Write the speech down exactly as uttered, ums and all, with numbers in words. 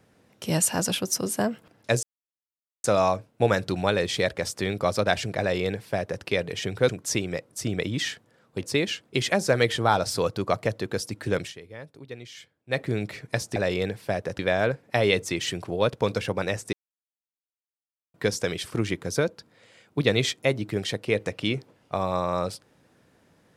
kihez házasodsz hozzá. Ezzel a momentummal el is érkeztünk az adásunk elején feltett kérdésünkhöz, címe, címe is, hogy cés, és ezzel mégis válaszoltuk a kettő közti különbséget, ugyanis nekünk ezt elején feltettivel eljegyzésünk volt, pontosabban ezt köztem is Fruzsi között, ugyanis egyikünk se kérte ki az